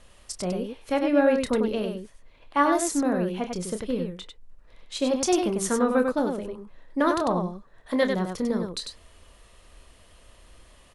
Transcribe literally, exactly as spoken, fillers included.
Day, February twenty-eighth, Alice Murray had disappeared. She had taken some of her clothing, not all, and had left a note.